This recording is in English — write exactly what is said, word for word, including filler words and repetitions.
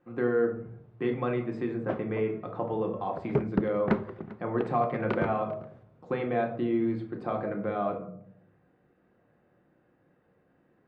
They're big money decisions that they made a couple of off seasons ago, and we're talking about Clay Matthews, we're talking about